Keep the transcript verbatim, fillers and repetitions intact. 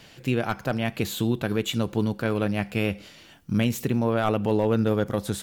Ak tam nejaké sú, tak väčšinou ponúkajú len nejaké mainstreamové alebo low-endové procesory.